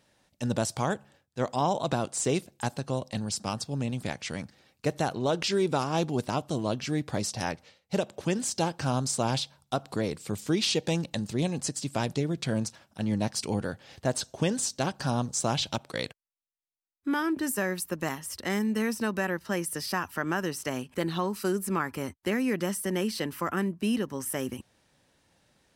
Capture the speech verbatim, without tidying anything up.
And the best part? They're all about safe, ethical, and responsible manufacturing. Get that luxury vibe without the luxury price tag. Hit up quince.com slash upgrade for free shipping and three sixty-five day returns on your next order. That's quince.com slash upgrade. Mom deserves the best, and there's no better place to shop for Mother's Day than Whole Foods Market. They're your destination for unbeatable savings.